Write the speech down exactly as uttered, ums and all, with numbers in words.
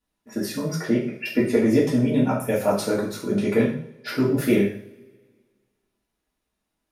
Sezessionskrieg spezialisierte Minenabwehrfahrzeuge zu entwickeln, schlugen fehl.